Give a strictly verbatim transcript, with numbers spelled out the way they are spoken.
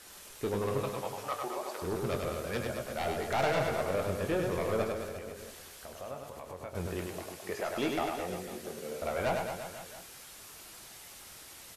que cuando nosotros tomamos una curva se produce una transferencia lateral de cargas en las ruedas interiores o las ruedas exteriores, causadas por la fuerza centrífuga, que se aplica en el centro de gravedad